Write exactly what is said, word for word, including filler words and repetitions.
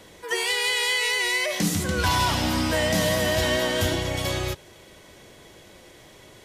This moment.